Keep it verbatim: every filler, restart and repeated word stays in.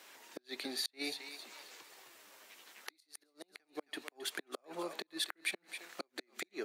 As you can see, this is the link I'm going to post below of the description of the video.